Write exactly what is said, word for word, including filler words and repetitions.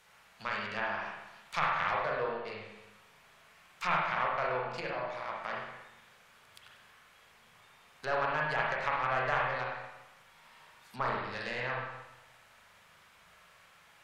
ไม่ได้ผ้าขาวกะโหลกเองผ้าขาวกะโหลกที่เราพาไปแล้ววันนั้นอยากจะทำอะไรได้ไหมล่ะไม่เหลือแล้ว